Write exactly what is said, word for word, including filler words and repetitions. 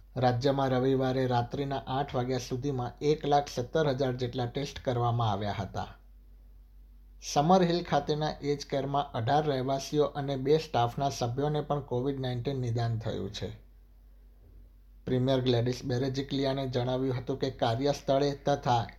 રાજ્યમાં રવિવારે રાત્રિના આઠ વાગ્યા સુધીમાં એક લાખ સત્તર હજાર જેટલા ટેસ્ટ કરવામાં આવ્યા હતા. સમરહિલ ખાતેના એજ કેરમાં અઢાર રહેવાસીઓ અને બે સ્ટાફના સભ્યોને પણ કોવિડ નાઇન્ટીન નિદાન થયું છે. પ્રીમિયર ગ્લેડિસ બેરેજિકલિયાને જણાવ્યું હતું કે કાર્યસ્થળે તથા